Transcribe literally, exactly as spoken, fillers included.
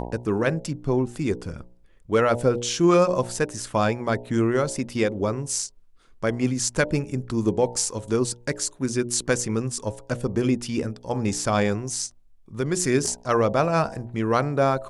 at the Rantipole Theatre, where I felt sure of satisfying my curiosity at once by merely stepping into the box of those exquisite specimens of affability and omniscience, the Misses Arabella and Miranda